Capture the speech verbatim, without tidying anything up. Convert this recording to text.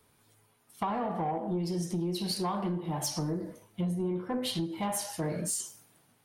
FileVault uses the user's login password as the encryption passphrase.